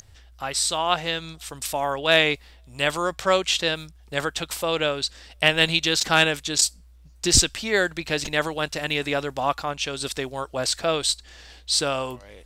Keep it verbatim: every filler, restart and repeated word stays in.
I saw him from far away, never approached him, never took photos, and then he just kind of just disappeared because he never went to any of the other BotCon shows if they weren't West Coast. So right.